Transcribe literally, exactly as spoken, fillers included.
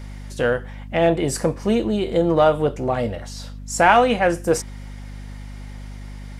and is completely in love with Linus. Sally has decided